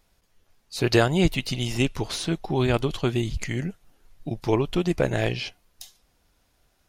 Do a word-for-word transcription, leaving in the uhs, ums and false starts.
Ce dernier est utilisé pour secourir d'autres véhicules ou pour l'autodépannage.